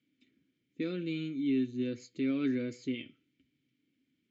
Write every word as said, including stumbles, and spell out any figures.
Feeling is still the same.